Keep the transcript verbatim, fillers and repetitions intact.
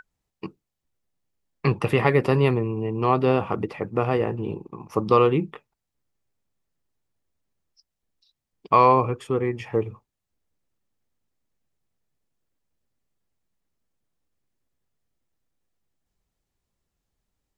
انت في حاجة تانية من النوع ده حب- بتحبها يعني مفضلة ليك؟ اه، هيكسو ريدج حلو.